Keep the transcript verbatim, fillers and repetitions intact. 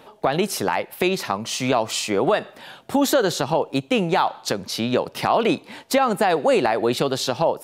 管理起来非常需要学问，铺设的时候一定要整齐有条理，这样在未来维修的时候。